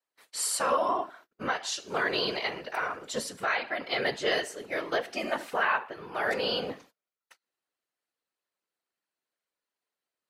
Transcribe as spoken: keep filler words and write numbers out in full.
so much learning and um, just vibrant images. You're lifting the flap and learning.